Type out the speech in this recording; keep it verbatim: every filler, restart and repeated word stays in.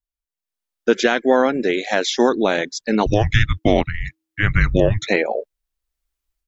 The jaguarundi has short legs, an elongated body, and a long tail.